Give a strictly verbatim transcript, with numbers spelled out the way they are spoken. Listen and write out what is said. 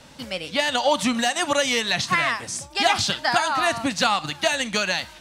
bilmirik. Yəni o cümləni bura yerləşdirək biz. Yaxşı, konkret bir cavabdır. Gəlin görək.